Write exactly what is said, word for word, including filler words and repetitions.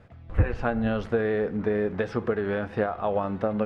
Tres años de, de, de supervivencia aguantando